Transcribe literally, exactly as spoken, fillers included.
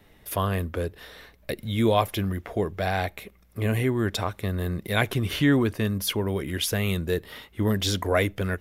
fine. But you often report back, you know, hey, we were talking, and, and I can hear within sort of what you're saying that you weren't just griping or